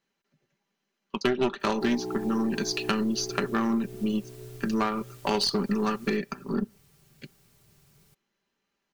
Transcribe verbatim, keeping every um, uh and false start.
Other localities are known as counties Tyrone, Meath, and Louth, also in Lambay Island.